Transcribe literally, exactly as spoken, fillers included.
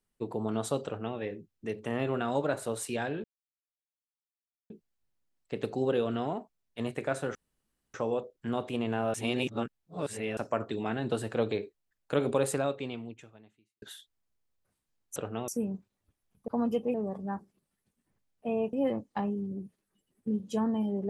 como nosotros, ¿no? De, de tener una obra social que te cubre o no. En este caso el robot no tiene nada escénico, o sea, esa parte humana, entonces creo que creo que por ese lado tiene muchos beneficios. Otros, ¿no? Sí, como yo te digo, ¿verdad? Eh, hay millones de